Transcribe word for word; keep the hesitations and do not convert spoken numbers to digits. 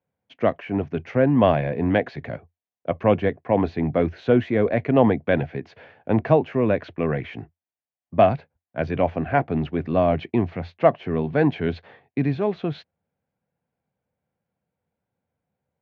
construction of the Tren Maya in Mexico, a project promising both socio-economic benefits and cultural exploration. But, as it often happens with large infrastructural ventures, it is also